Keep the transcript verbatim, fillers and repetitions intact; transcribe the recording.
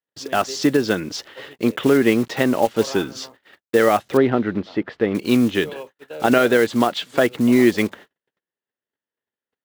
our citizens, including ten officers. There are three hundred sixteen injured. I know there is much fake news in